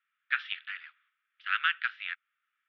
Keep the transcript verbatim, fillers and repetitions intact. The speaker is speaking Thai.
เกษียณได้แล้วสามารถเกษียณ